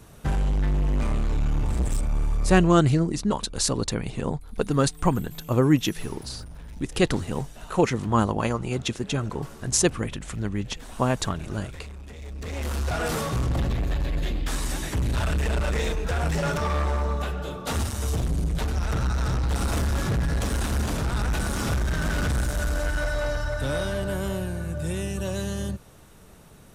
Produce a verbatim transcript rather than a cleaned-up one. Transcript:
San Juan Hill is not a solitary hill, but the most prominent of a ridge of hills, with Kettle Hill a quarter of a mile away on the edge of the jungle and separated from the ridge by a tiny lake.